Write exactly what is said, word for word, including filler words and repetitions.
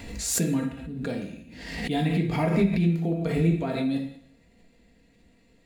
सिमट गई, यानी कि भारतीय टीम को पहली पारी में